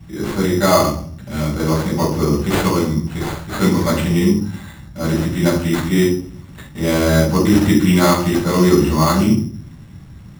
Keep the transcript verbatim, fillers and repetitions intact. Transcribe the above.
se říká, to je vlastně pod příslovým označením disciplína fyziky, je poddisciplína freestyleového lyžování.